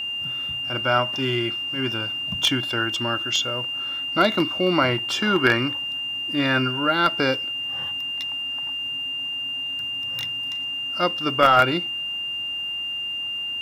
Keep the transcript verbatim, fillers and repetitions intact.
at about the maybe the two-thirds mark or so. Now I can pull my tubing and wrap it up the body